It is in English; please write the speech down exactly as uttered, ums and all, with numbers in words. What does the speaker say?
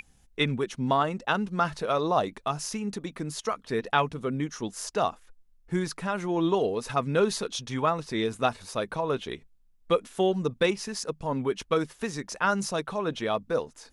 in which mind and matter alike are seen to be constructed out of a neutral stuff, whose causal laws have no such duality as that of psychology, but form the basis upon which both physics and psychology are built.